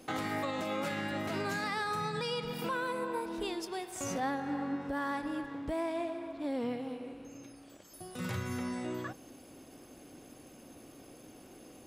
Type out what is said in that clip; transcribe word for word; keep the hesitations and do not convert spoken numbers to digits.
I only to find that he's with somebody better.